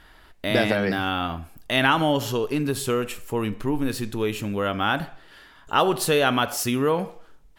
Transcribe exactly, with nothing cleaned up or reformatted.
And uh, and I'm also in the search for improving the situation where I'm at. I would say I'm at zero.